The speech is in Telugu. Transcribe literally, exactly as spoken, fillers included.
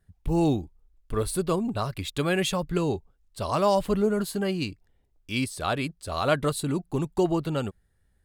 అబ్బో, ప్రస్తుతం నాకిష్టమైన షాప్లో చాలా ఆఫర్లు నడుస్తున్నాయి. ఈసారి చాలా డ్రస్సులు కొనుక్కోబోతున్నాను.